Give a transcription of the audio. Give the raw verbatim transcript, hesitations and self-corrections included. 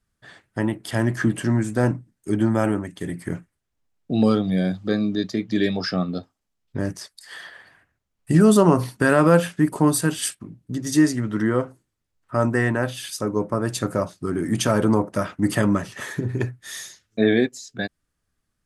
Hani kendi kültürümüzden ödün vermemek gerekiyor. Umarım ya. Ben de tek dileğim o şu anda. Evet. İyi o zaman beraber bir konser gideceğiz gibi duruyor. Hande Yener, Sagopa ve Çakal. Böyle üç ayrı nokta. Mükemmel. Evet. Ben